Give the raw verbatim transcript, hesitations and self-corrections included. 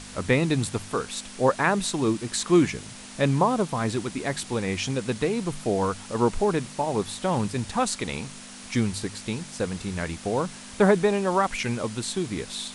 abandons the first, or absolute exclusion, and modifies it with the explanation that the day before a reported fall of stones in Tuscany, June sixteenth, seventeen ninety-four, there had been an eruption of Vesuvius.